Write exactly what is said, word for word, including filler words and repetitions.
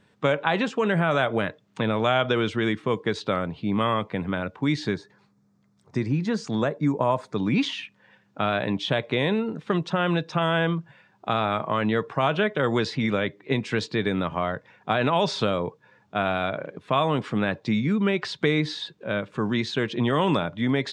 But I just wonder how that went. In a lab that was really focused on hem-onc and hematopoiesis, did he just let you off the leash uh, and check in from time to time uh, on your project, or was he like interested in the heart? Uh, and also, uh, following from that, do you make space uh, for research in your own lab? Do you make